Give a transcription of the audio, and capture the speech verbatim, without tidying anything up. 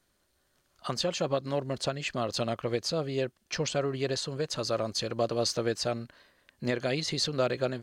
Անցյալ շաբաթ նոր մրցանիշը արձանագրվեցավ, երբ չորս հարյուր երեսունվեց հազար անձեր պատվաստվեցան։ Ներկայիս հիսուն տարեկան